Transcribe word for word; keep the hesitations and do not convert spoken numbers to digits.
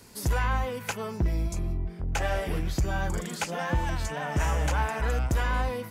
Slide for me, hey. When you slide, when you slide, when you slide, I'll ride or die